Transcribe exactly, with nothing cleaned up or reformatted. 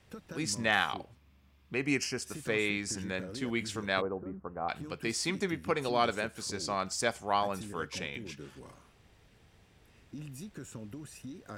At least now. Maybe it's just the phase, and then two weeks from now it'll be forgotten. But they seem to be putting a lot of emphasis on Seth Rollins for a change.